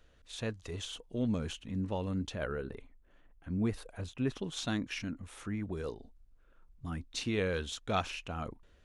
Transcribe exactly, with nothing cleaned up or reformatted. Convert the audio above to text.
said this almost involuntarily, and with as little sanction of free will. My tears gushed out.